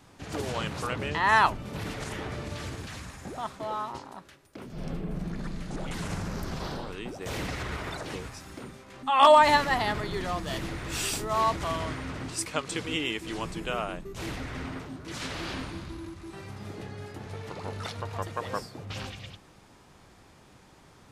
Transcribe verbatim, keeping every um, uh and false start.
Going for a minute. Ow! Haha. What are these things? Oh, I have a hammer. You're all dead. You're all boned. Just come to me if you want to die.